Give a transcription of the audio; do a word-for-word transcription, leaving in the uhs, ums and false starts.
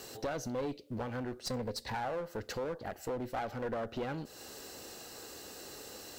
It does make one hundred percent of its power for torque at forty-five hundred R P M.